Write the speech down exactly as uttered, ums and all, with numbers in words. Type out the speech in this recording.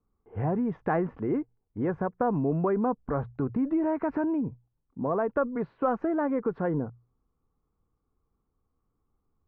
Harry स्टाइल्सले यस हप्ता मुम्बईमा प्रस्तुति दिइरहेका छन् नि। मलाई त विश्वासै लागेको छैन।